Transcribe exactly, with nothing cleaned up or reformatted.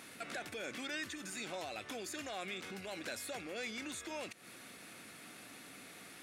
Tapan, durante o desenrola com o seu nome, o nome da sua mãe e nos conte.